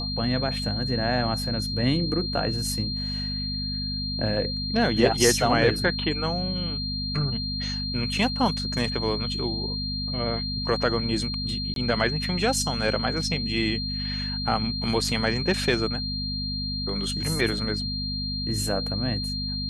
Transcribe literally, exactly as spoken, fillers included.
apanha bastante, né? Umas cenas bem brutais, assim. É, Não, e de é, e é de ação uma mesmo. época que não, não tinha tanto, que nem você falou, não tinha o, a- o protagonismo, de- ainda mais em filme de ação, né? Era mais assim, de a, a mocinha mais indefesa, né? Foi um dos Ex- primeiros mesmo. Exatamente.